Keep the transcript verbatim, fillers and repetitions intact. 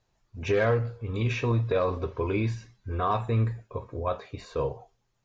Jared initially tells the police nothing of what he saw.